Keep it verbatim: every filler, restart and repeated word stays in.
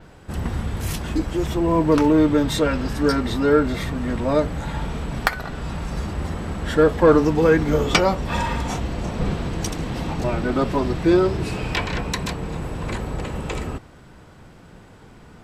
Just a little bit of lube inside the threads there, just for good luck. Sharp part of the blade goes up. Line it up on the pins.